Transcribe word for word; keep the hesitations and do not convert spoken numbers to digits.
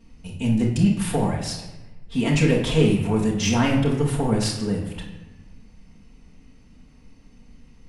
In the deep forest, he entered a cave where the giant of the forest lived.